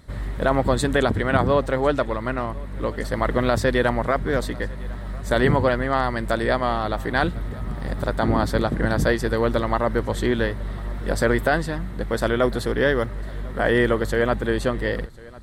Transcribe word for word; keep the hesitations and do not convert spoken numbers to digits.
éramos conscientes de las primeras dos o tres vueltas, por lo menos lo que se marcó en la serie éramos rápidos, así que salimos con la misma mentalidad a la final. Eh, tratamos de hacer las primeras seis, siete vueltas lo más rápido posible y, y hacer distancia. Después salió el auto de seguridad y bueno, ahí lo que se ve en la televisión que